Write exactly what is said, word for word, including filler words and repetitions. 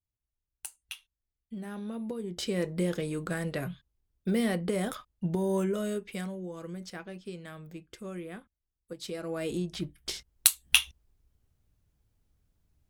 Nam maboco tye adek i Uganda. Me adek bor loyo pien oworo me cake ki i nam Victoria ocito wa i Egypt.